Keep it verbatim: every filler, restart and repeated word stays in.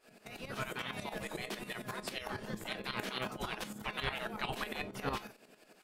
but I've only made the difference here in that I want another going into